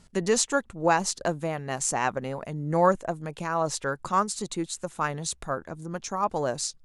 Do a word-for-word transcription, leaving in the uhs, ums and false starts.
The district west of Van Ness Avenue and north of McAllister constitutes the finest part of the metropolis.